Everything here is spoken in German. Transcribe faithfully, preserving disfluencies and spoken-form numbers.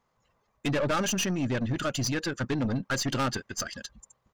In der organischen Chemie werden hydratisierte Verbindungen als Hydrate bezeichnet.